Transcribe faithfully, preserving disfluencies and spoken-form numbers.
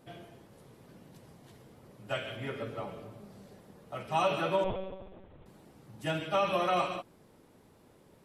ਦਾ clear ਕਰਦਾ हूं। अर्थात जदों जनता द्वारा